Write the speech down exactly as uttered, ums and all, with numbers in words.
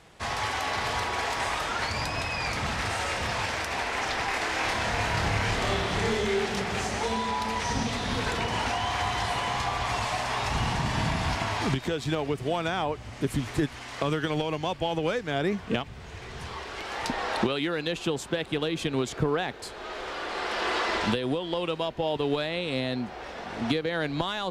Because, you know, with one out, if you it, oh, they're going to load him up all the way, Matty. Yep. Well, your initial speculation was correct. They will load him up all the way and give Aaron Miles